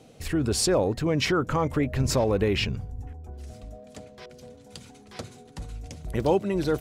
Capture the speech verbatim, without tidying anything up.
through the sill to ensure concrete consolidation. If openings are